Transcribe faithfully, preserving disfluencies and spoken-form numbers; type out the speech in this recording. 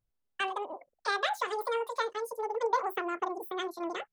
Anladım. Ee, ben şu an hani sen anlatırken aynı şekilde dedim. Hani ben olsam ne yaparım gibisinden düşündüm biraz.